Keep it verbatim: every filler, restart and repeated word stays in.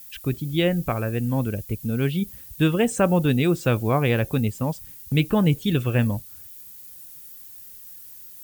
quotidienne par l'avènement de la technologie devrait s'abandonner au savoir et à la connaissance, mais qu'en est-il vraiment ?